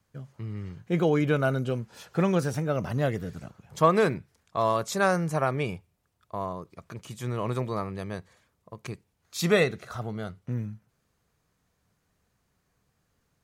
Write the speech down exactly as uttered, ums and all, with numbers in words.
음. 그러니까 오히려 나는 좀 그런 것에 생각을 많이 하게 되더라고요. 저는 어, 친한 사람이 어, 약간 기준을 어느 정도 나누냐면 이렇게 집에 이렇게 가보면 음.